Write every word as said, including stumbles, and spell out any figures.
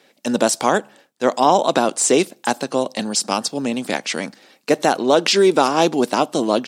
And the best part? They're all about safe, ethical, and responsible manufacturing. Get that luxury vibe without the luxury.